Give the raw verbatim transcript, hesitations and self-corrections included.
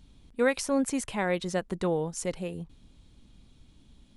"Your Excellency's carriage is at the door," said he.